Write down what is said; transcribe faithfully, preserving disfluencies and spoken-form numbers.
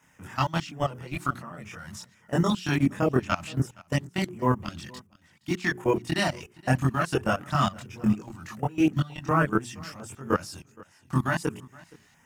of how much you want to pay for car insurance, and they'll show you coverage options that fit your budget. Get your quote today at Progressive dot com to join the over twenty-eight million drivers who trust Progressive. Progressive.